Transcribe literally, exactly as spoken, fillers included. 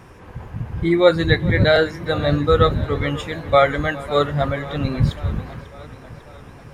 He was elected as the Member of Provincial Parliament for Hamilton East.